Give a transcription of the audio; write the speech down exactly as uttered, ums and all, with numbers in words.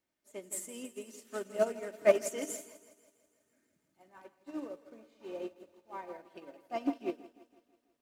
and see these familiar faces. And I do appreciate the choir here. Thank you.